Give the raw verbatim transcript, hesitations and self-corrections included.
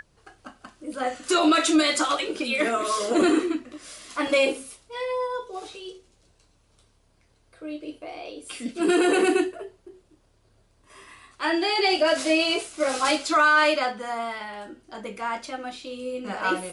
There's like so much metal in here. No. And this uh, blushy, creepy face. Creepy face. And then I got this from I tried at the at the gacha machine. The I